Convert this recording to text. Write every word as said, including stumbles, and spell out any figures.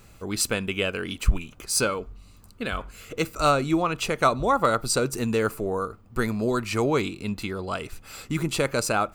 we spend together each week. So, you know, if uh, you want to check out more of our episodes and therefore bring more joy into your life, you can check us out